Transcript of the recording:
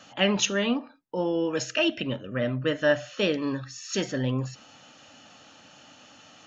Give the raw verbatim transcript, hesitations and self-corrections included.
entering or escaping at the rim with a thin, sizzling